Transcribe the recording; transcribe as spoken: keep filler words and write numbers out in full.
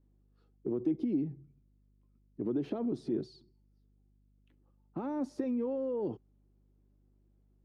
Eu vou ter que ir. Eu vou deixar vocês. Ah, Senhor!